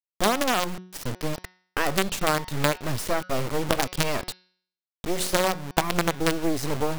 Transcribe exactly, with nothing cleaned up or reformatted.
I know, Cynthia. I've been trying to make myself angry, but I can't. You're so abominably reasonable.